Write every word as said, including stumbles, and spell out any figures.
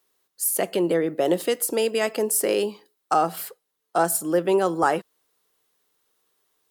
secondary benefits, maybe I can say, of us living a life